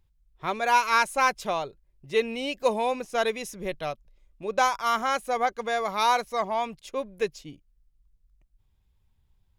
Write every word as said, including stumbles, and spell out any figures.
हमरा आशा छल जे नीक होम सर्विस भेटत, मुदा अहाँ सभक व्यवहारसँ हम क्षुब्ध छी।